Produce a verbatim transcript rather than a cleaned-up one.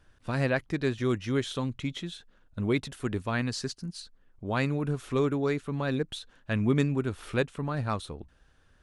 If I had acted as your Jewish song teaches and waited for divine assistance, wine would have flowed away from my lips and women would have fled from my household.